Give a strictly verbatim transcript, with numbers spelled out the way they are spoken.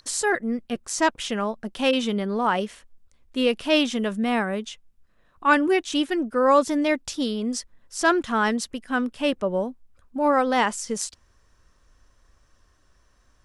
certain exceptional occasion in life, the occasion of marriage, on which even girls in their teens sometimes become capable, more or less hysterical.